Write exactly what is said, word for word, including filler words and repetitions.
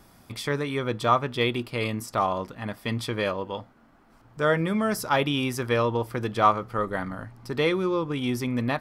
Make sure that you have a Java J D K installed and a Finch available. There are numerous I D Es available for the Java programmer. Today we will be using the Net